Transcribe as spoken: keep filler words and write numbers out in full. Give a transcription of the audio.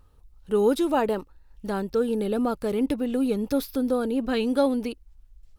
రోజూ వాడాం, దాంతో ఈ నెల మా కరెంటు బిల్లు ఎంతొస్తుందో అని భయంగా ఉంది.